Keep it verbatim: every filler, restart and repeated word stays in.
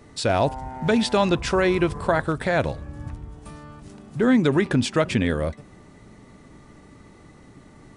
south based on the trade of cracker cattle. During the Reconstruction era,